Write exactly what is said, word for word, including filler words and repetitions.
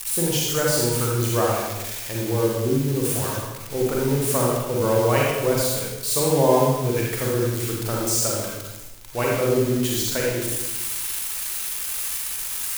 finished dressing for his bride, and wore a blue uniform, opening in front over a white waistcoat so long that it covered his rotund stomach, white leather breeches tightly